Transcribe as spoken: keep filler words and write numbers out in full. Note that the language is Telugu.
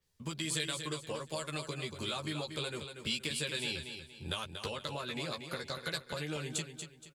డబ్బు తీసేటప్పుడు పొరపాటున కొన్ని గులాబీ మొక్కలను పీకేశాడని నా తోటమాలిని అక్కడికక్కడే పనిలో నుంచి